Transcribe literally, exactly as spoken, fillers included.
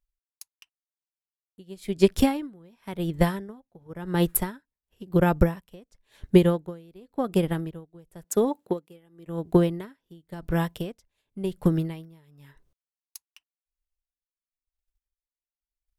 Gĩcunjĩ kĩa ĩmwe harĩ ithano kũhũra maita hingũra bracket mĩrongo ĩrĩ kuongerera mĩrongo ĩtatũ kuongerera mĩrongo ĩna hinga bracket nĩ ikũmi na inyanya.